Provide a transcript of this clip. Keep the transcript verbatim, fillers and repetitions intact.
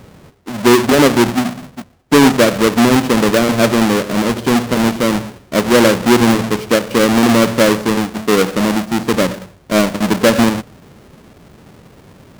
the, one of the things that was mentioned around having a, an exchange commission as well as building infrastructure, minimal pricing for commodities so that uh, the government